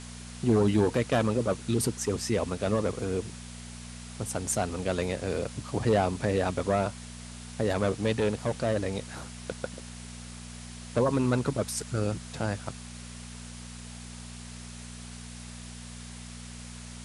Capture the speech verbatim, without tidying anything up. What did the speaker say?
อยู่อยู่ใกล้ๆมันก็แบบรู้สึกเสียวๆเหมือนกันว่าแบบเออมันสั่นๆเหมือนกันอะไรเงี้ยเออเขาพยายามพยายามแบบว่าพยายามแบบไม่เดินเข้าใกล้อะไรเงี้ยแต่ว่ามันมันก็แบบเออใช่ครับ